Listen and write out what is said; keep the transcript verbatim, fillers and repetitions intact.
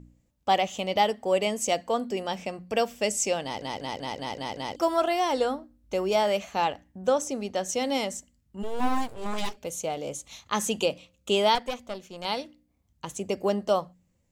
para generar coherencia con tu imagen profesional. Como regalo, te voy a dejar dos invitaciones muy, muy especiales. Así que quédate hasta el final, así te cuento